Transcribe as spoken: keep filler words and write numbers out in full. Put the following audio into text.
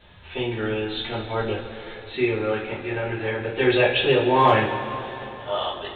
finger is. Kind of hard to see. I really can't get under there, but there's actually a line um, that